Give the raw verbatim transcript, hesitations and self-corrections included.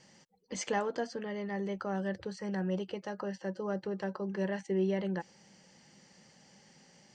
Esklabotasunaren aldeko agertu zen Ameriketako Estatu Batuetako Gerra Zibilaren garaian.